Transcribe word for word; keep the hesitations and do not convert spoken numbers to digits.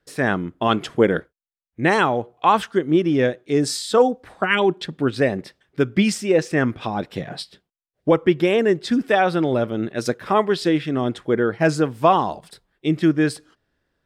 Sam on Twitter. Now, Offscript Media is so proud to present the B C S M podcast. What began in two thousand eleven as a conversation on Twitter has evolved into this